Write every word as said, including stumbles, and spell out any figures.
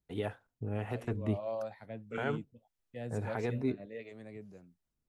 هي الحتت ايوه، دي. اه الحاجات دي فاهم. فيها ذكريات الحاجات فيها دي، خياليه جميله جدا.